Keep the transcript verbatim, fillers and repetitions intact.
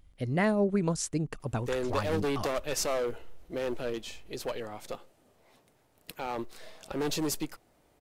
And now we must think about then the L D dot S O man page is what you're after. Um, I mentioned this because